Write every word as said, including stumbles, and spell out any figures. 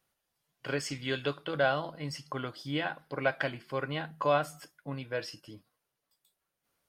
Recibió el doctorado en psicología por la California Coast University.